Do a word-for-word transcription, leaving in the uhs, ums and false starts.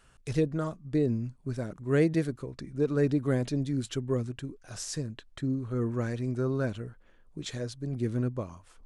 It had not been without great difficulty that Lady Grant induced her brother to assent to her writing the letter which has been given above.